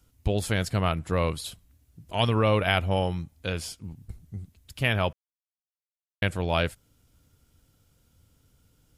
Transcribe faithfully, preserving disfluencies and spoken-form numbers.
Bulls fans come out in droves. On the road, at home, as can't help. And for life.